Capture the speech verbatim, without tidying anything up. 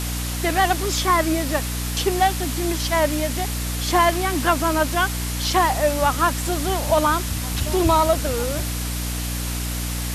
Deməli, bu şəriyyəcə, kimlərsə kimi şəriyyəcə, şəriyyən qazanacaq, haqsızı olan tutulmalıdır.